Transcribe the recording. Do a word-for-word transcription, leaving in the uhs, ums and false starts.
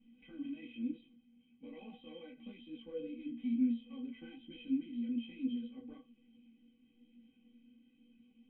terminations, but also at places where the impedance of the transmission medium changes abruptly.